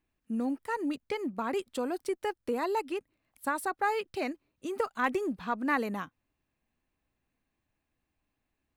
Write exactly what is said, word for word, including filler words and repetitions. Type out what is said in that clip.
ᱱᱚᱝᱠᱟᱱ ᱢᱤᱫᱴᱟᱝ ᱵᱟᱹᱲᱤᱡ ᱪᱚᱞᱚᱛ ᱪᱤᱛᱟᱹᱨ ᱛᱮᱭᱟᱨ ᱞᱟᱹᱜᱤᱫ ᱥᱟᱥᱟᱯᱲᱟᱣᱤᱡ ᱴᱷᱮᱱ ᱤᱧ ᱫᱚ ᱟᱹᱰᱤᱧ ᱵᱷᱟᱵᱽᱱᱟ ᱞᱮᱱᱟ ᱾